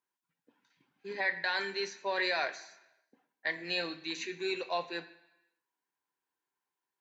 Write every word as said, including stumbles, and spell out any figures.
He had done this for years, and knew the schedule of a